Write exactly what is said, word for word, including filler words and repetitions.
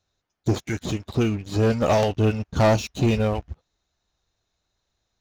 Districts include Zen, Alden, Koshkeno.